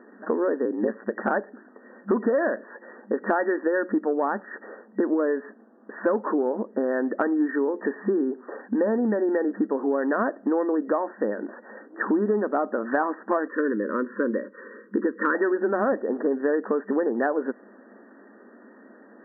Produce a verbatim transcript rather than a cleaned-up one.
Oh, really? They missed the cut? Who cares? If Tiger's there, people watch. It was so cool and unusual to see many, many, many people who are not normally golf fans tweeting about the Valspar tournament on Sunday because Tiger was in the hunt and came very close to winning. That was a